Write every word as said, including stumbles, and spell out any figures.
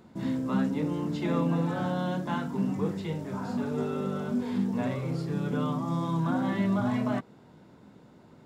Và những chiều mưa ta cùng bước trên đường xưa, ngày xưa đó mãi mãi bay.